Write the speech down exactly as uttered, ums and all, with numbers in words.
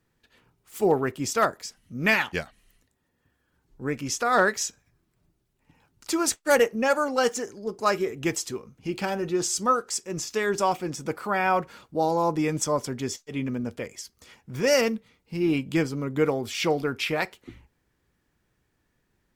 for Ricky Starks. Now, yeah. Ricky Starks, to his credit, never lets it look like it gets to him. He kind of just smirks and stares off into the crowd while all the insults are just hitting him in the face. Then he gives him a good old shoulder check